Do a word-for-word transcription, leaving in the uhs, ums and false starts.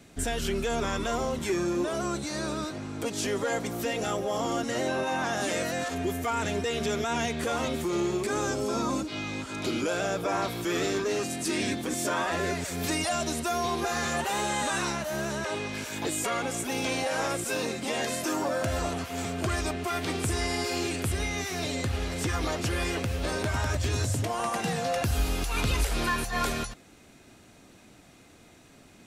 Attention, girl, I know you, know you, but you're everything I want in life. Yeah. We're fighting danger like kung fu. Kung fu. The love I feel is deep inside. The others don't matter. It's honestly us against the world. We're the perfect team. You're my dream, and I just want it. Can't get to myself.